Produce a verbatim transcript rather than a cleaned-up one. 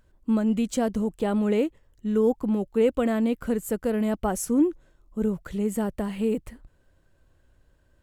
मंदीच्या धोक्यामुळे लोक मोकळेपणाने खर्च करण्यापासून रोखले जात आहेत.